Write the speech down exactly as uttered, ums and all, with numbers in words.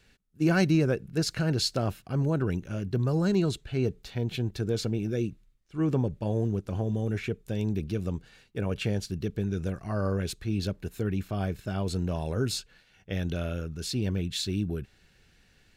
the idea that this kind of stuff, I'm wondering, uh, do millennials pay attention to this? I mean, they threw them a bone with the home ownership thing to give them, you know, a chance to dip into their R R S Ps up to thirty-five thousand dollars. And uh, the C M H C would